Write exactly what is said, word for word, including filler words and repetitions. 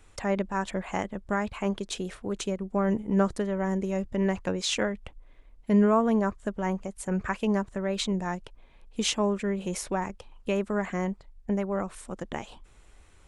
tied about her head a bright handkerchief which he had worn knotted around the open neck of his shirt, and rolling up the blankets and packing up the ration bag, he shouldered his swag, gave her a hand, and they were off for the day.